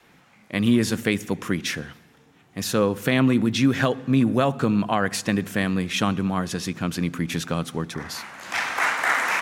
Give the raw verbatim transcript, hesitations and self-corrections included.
and he is a faithful preacher. And so, family, would you help me welcome our extended family, Sean Dumars, as he comes and he preaches God's word to us.